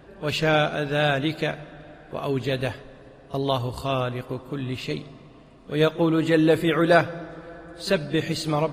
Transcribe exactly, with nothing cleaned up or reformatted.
وشاء ذلك وأوجده. الله خالق كل شيء. ويقول جل في علاه: سبح اسم ربك